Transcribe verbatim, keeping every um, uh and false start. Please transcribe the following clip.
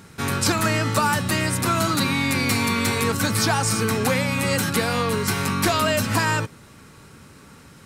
To live by this belief, that's just the way it goes. Call it happy.